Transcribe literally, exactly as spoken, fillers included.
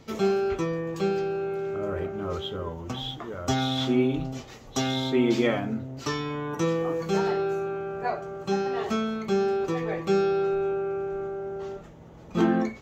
Alright, no, so uh, C, C again.